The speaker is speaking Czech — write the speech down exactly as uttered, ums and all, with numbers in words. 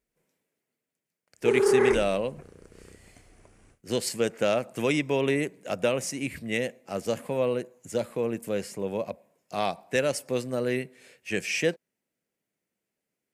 ktorých si mi dal zo sveta, tvoji boli a dal si ich mne a zachovali, zachovali tvoje slovo a, a teraz poznali, že všetko